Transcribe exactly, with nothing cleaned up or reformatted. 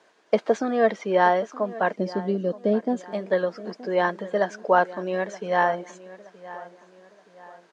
Estas universidades comparten sus bibliotecas entre los estudiantes de las cuatro universidades.